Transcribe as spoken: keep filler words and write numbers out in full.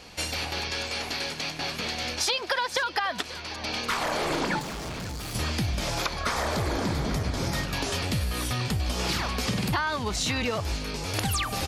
シンクロ召喚。ターンを終了。